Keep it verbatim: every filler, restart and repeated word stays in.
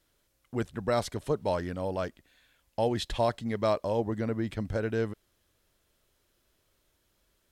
with Nebraska football, you know, like always talking about, oh, we're going to be competitive.